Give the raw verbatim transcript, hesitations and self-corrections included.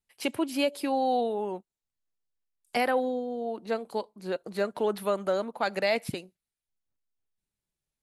Tipo o dia que o. Era o Jean- Jean- Jean-Claude Van Damme com a Gretchen.